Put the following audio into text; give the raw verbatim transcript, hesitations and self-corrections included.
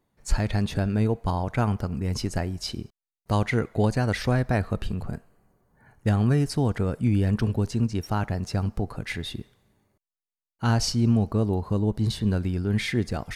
财产权没有保障等联系在一起，导致国家的衰败和贫困。两位作者预言中国经济发展将不可持续。阿西莫格鲁和罗宾逊的理论视角